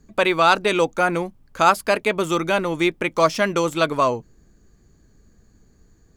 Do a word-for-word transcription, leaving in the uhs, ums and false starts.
ਪਰਿਵਾਰ ਦੇ ਲੋਕਾਂ ਨੂੰ, ਖ਼ਾਸ ਕਰਕੇ ਬਜ਼ੁਰਗਾਂ ਨੂੰ ਵੀ ਪ੍ਰੀਕੌਸ਼ਨ ਡੋਜ਼ ਲਗਵਾਓ।